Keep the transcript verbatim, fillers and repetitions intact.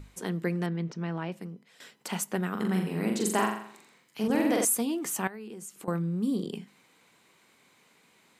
and bring them into my life and test them out in my marriage is that I learned that saying sorry is for me.